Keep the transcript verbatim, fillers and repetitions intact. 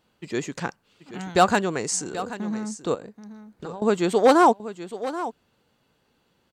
拒绝去看，嗯、不要看就没事了，不要看就没事。对，嗯、然后会觉得说，我那我会觉得说，我那我